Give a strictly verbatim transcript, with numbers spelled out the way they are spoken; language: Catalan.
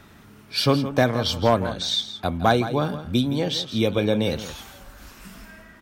Són terres bones, amb aigua, vinyes i avellaners.